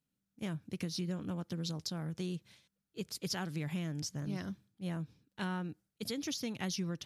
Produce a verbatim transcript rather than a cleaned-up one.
Yeah, because you don't know what the results are. The it's it's out of your hands then. Yeah. Yeah. Um, it's interesting as you were